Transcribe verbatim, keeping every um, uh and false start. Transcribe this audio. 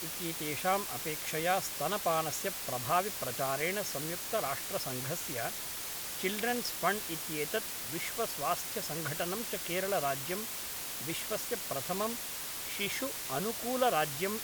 इत्येतेषाम् अपेक्षया स्तनपानस्य प्रभाविप्रचारेण संयुक्तराष्ट्रसङ्घस्य चिल्ड्रन्स् फण्ड् इत्येतत् विश्वस्वास्थ्यसङ्घटनं च केरलराज्यं विश्वस्य प्रथमं शिशु अनुकूलराज्यम्